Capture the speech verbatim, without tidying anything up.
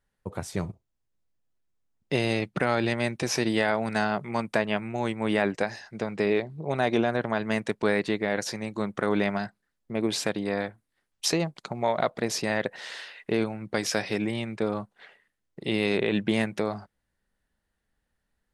ocasión. Eh, probablemente sería una montaña muy, muy alta, donde un águila normalmente puede llegar sin ningún problema. Me gustaría, sí, como apreciar eh, un paisaje lindo, eh, el viento.